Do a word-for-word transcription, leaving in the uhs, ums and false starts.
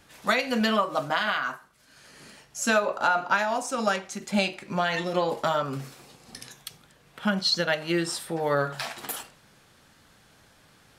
right in the middle of the math. So um, I also like to take my little um, punch that I use for